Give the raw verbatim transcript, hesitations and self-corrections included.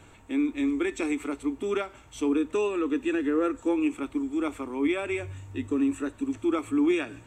en, en brechas de infraestructura, sobre todo lo que tiene que ver con infraestructura ferroviaria y con infraestructura fluvial.